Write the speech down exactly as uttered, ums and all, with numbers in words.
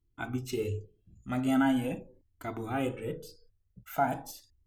abicel ma gin aye carbohydrate, fat